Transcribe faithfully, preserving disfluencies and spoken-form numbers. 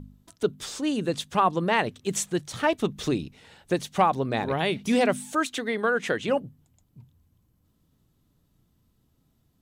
the plea that's problematic. It's the type of plea that's problematic. Right. You had a first-degree murder charge. You don't